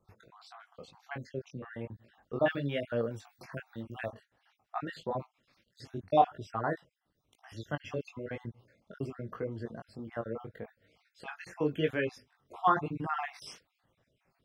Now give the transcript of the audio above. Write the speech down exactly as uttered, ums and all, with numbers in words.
I've got some French ultramarine, lemon yellow, and some candy red. And this one is the darker side. This is French ultramarine, those are in crimson, that's in yellow ochre. So this will give us quite a nice